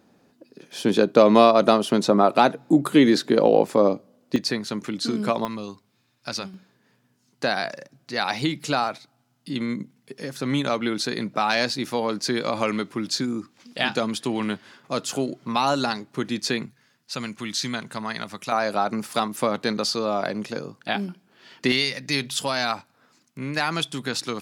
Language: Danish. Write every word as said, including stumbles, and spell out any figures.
synes jeg, dommer og domsmænd, som er ret ukritiske over for de ting, som politiet mm. kommer med. Altså, mm. der, der er helt klart, i, efter min oplevelse, en bias i forhold til at holde med politiet ja. i domstolene, og tro meget langt på de ting, som en politimand kommer ind og forklarer i retten, frem for den, der sidder og anklaget. Ja. Mm. Det, det tror jeg nærmest, du kan slå